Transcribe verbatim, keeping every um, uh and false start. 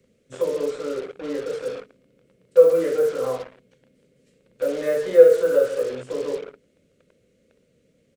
错误是五也的水，这五也的时候，等于呢第二次的水速度。